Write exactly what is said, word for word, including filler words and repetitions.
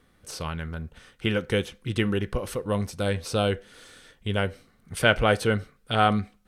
sign him, and he looked good. He didn't really put a foot wrong today. So, you know, fair play to him. Um,